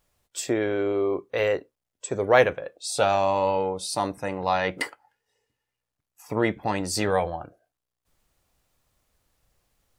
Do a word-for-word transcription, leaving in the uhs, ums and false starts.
to it, to the right of it. So something like three point zero one.